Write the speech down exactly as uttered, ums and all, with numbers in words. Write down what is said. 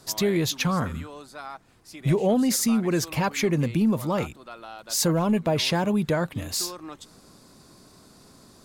mysterious charm. You only see what is captured in the beam of light, surrounded by shadowy darkness.